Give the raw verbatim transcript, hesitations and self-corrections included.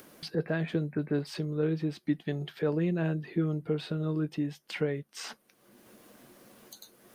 Attention to the similarities between feline and human personality traits.